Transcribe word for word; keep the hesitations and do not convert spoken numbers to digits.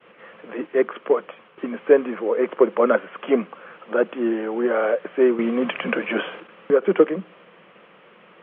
the export incentive or export bonus scheme that uh, we are say we need to introduce. We are still talking.